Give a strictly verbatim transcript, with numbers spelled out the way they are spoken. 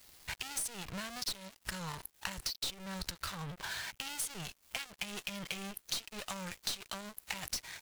easy manager go at gmail dot com easy m a n a g e r g o at